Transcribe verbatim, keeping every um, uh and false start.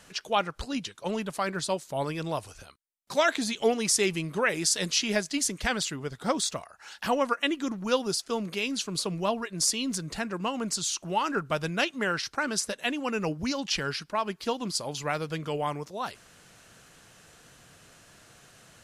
quadriplegic, only to find herself falling in love with him. Clark is the only saving grace, and she has decent chemistry with her co-star. However, any goodwill this film gains from some well-written scenes and tender moments is squandered by the nightmarish premise that anyone in a wheelchair should probably kill themselves rather than go on with life.